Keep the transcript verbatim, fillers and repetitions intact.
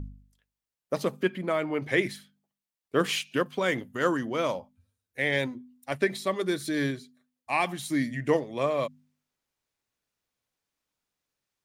That's a fifty-nine win pace. They're they're playing very well. And I think some of this is obviously you don't love